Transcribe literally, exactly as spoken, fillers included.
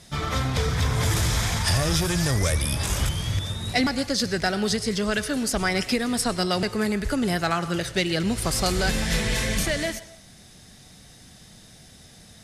هاجر النوالي. المعد يتجدد على موجة الجوهر اف ام. مستمعينا الكرام اسعد الله بكم، اهلا بكم لهذا العرض الاخباري المفصل. ثلاث